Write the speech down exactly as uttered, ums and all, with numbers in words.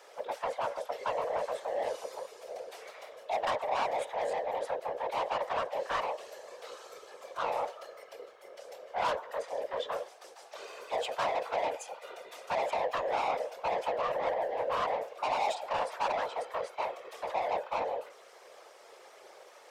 Principalele colecții, colecțiile tablouri, colecții de armări de mare, care și transformă acest castel într-un electronic.